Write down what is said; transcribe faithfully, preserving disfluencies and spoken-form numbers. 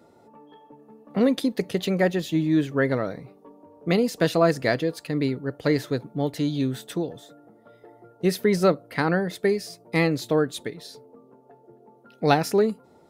Only keep the kitchen gadgets you use regularly. Many specialized gadgets can be replaced with multi-use tools. This frees up counter space and storage space. Lastly,